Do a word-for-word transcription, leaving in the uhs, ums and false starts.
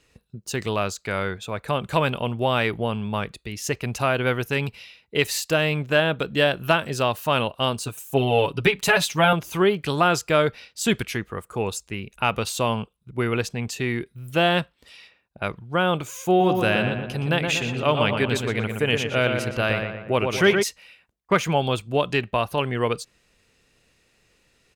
to Glasgow, so I can't comment on why one might be sick and tired of everything if staying there. But yeah, that is our final answer for the beep test, round three, Glasgow. Super Trooper, of course, the ABBA song we were listening to there. Uh, round four, four then, then connections. connections. Oh my oh goodness, goodness, we're going to finish, finish early today. today. What, what a treat. treat. Question one was, what did Bartholomew Roberts